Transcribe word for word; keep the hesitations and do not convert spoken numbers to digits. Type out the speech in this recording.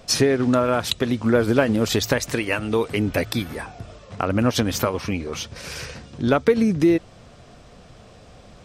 ser una de las películas del año, se está estrellando en taquilla, al menos en Estados Unidos. La peli de